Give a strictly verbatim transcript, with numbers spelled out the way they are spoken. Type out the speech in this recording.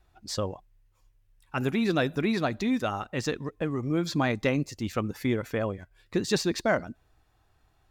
and so on. And the reason I the reason I do that is it it removes my identity from the fear of failure, because it's just an experiment.